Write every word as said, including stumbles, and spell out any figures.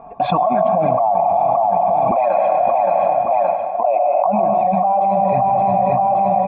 So under twenty bodies, man, man, man, like under ten bodies is, is